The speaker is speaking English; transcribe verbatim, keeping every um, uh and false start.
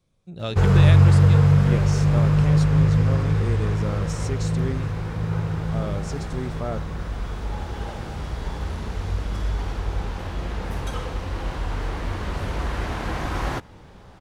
Uh, give the address again. Yes, uh, Camp Springs, Maryland. It is uh, six three, uh, six three five.